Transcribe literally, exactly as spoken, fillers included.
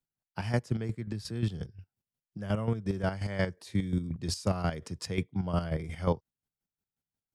I had to make a decision. Not only did I have to decide to take my health